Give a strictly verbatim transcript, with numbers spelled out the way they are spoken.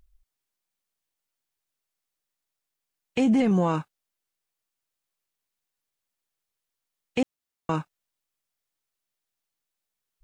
Aidez-moi. Aidez-moi.